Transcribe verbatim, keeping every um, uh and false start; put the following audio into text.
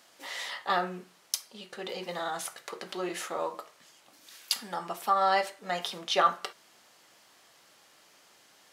Um, you could even ask, put the blue frog number five, make him jump.